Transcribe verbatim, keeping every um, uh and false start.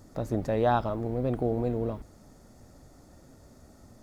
ตัดสินใจยากอะมึงไม่เป็นกูไม่รู้หรอก